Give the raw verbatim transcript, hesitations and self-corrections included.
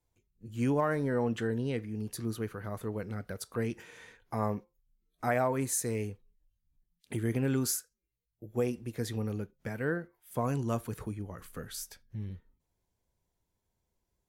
you are in your own journey. If you need to lose weight for health or whatnot, that's great. Um, I always say, if you're going to lose weight because you want to look better, fall in love with who you are first. Mm.